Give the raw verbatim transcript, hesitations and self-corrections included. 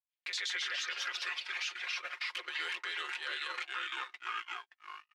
Que se seguirá. Donde yo espero ya, ya, ya, ya, ya, ya.